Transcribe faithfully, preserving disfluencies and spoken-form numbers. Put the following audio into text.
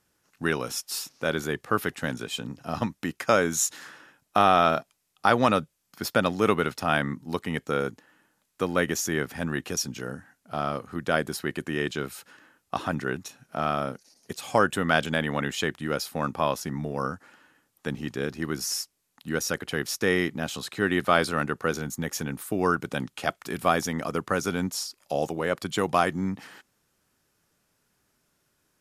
realists. That is a perfect transition um, because uh, I want to spend a little bit of time looking at the the legacy of Henry Kissinger, uh, who died this week at the age of one hundred. Uh, it's hard to imagine anyone who shaped U S foreign policy more than he did. He was U S Secretary of State, National Security Advisor under Presidents Nixon and Ford, but then kept advising other presidents all the way up to Joe Biden.